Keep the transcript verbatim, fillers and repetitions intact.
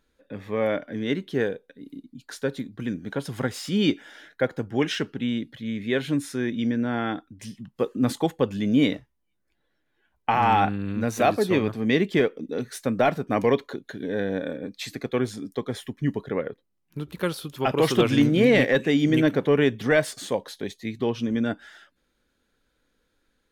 В Америке, и, кстати, блин, мне кажется, в России как-то больше при, приверженцы именно дл- по- носков подлиннее. А mm, на Западе, вот в Америке, стандарт это наоборот, к, к, э, чисто которые только ступню покрывают. Ну, мне кажется, тут вопрос... А то, что даже длиннее, не, это именно не... которые dress socks, то есть их должен именно